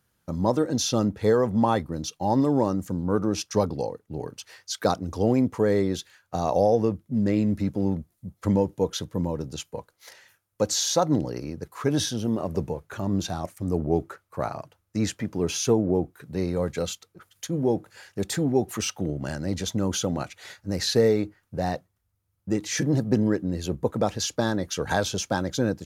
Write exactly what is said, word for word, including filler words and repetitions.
A mother and son pair of migrants on the run from murderous drug lords. It's gotten glowing praise. Uh, all the main people who promote books have promoted this book. But suddenly, the criticism of the book comes out from the woke crowd. These people are so woke, they are just too woke. They're too woke for school, man. They just know so much. And they say that it shouldn't have been written as a book about Hispanics or has Hispanics in it.